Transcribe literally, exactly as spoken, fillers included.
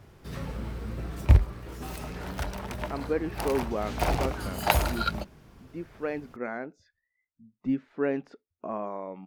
I'm very sure you are accustomed with different grants, different um